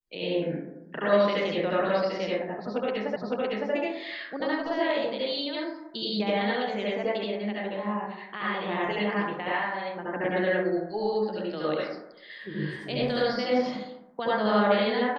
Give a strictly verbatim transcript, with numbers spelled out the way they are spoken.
eh, roces, ciertos roces, ciertas cosas, porque tú sabes, porque tú sabes que una cosa de, de niños y ya en la adolescencia tienden tal vez a, a alejarse de las amistades, van cambiando los gustos y todo eso. Entonces, cuando abren la